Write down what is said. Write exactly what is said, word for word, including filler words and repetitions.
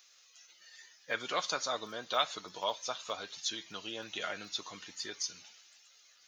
Er wird oft als Argument dafür gebraucht, Sachverhalte zu ignorieren, die einem zu kompliziert sind.